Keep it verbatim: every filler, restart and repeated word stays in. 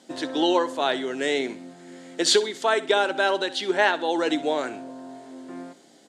to glorify your name. And so we fight, God, a battle that you have already won.